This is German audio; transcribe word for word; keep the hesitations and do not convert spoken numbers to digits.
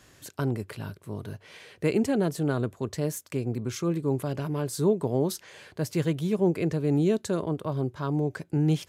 angeklagt wurde. Der internationale Protest gegen die Beschuldigung war damals so groß, dass die Regierung intervenierte und Orhan Pamuk nicht